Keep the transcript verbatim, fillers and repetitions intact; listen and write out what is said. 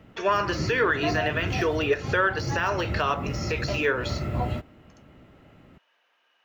won the series and eventually a third Stanley Cup in six years.